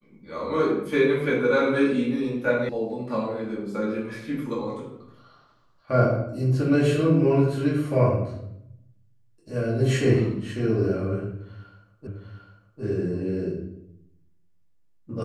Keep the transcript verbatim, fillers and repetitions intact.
Ya ama F'nin federal ve İ'nin internet olduğunu tahmin ediyorum. Sadece bir bulamadım. Ha, International Monetary Fund. Yani şey, Hmm. şey oluyor abi. Ee,